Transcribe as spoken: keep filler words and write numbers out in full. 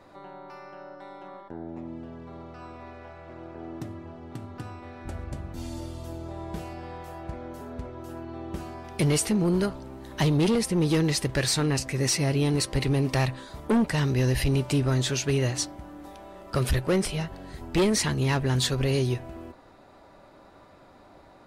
En este mundo hay miles de millones de personas que desearían experimentar un cambio definitivo en sus vidas. Con frecuencia piensan y hablan sobre ello.